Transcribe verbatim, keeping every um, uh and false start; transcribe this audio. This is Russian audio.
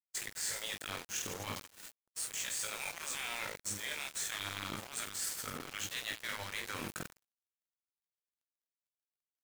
сомнительно, что вот существенным образом сдвинуть возраст рождения первого ребенка.